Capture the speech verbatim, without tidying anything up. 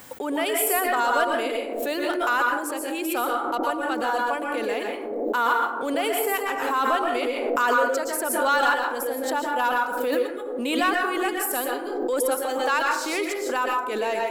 उन्नैस सए बावन में फिल्म आत्मसखीसँ अपन पदार्पण कयलनि आ उन्नैस सए अठावन में आलोचकसभ द्वारा प्रशंसा प्राप्त फिल्म नीलाकुयिलक सङ्ग ओ सफलताक शीर्ष प्राप्त कयलनि।